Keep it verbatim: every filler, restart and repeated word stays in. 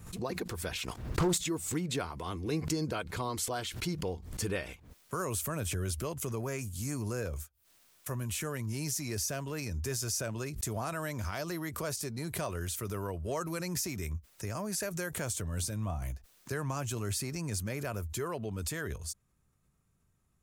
like a professional. Post your free job on linkedin dot com slash people today. Burrow's furniture is built for the way you live. From ensuring easy assembly and disassembly to honoring highly requested new colors for their award-winning seating, they always have their customers in mind. Their modular seating is made out of durable materials.